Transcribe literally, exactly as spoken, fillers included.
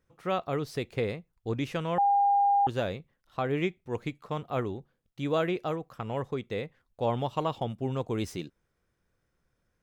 মালহোত্ৰা আৰু শেখে অডিশ্যনৰ পৰ্যায়, শাৰীৰিক প্ৰশিক্ষণ আৰু তিৱাৰী আৰু খানৰ সৈতে কৰ্মশালা সম্পূৰ্ণ কৰিছিল।